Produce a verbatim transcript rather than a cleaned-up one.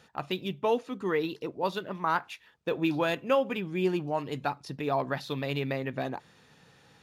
I think you'd both agree it wasn't a match that we weren't... Nobody really wanted that to be our WrestleMania main event.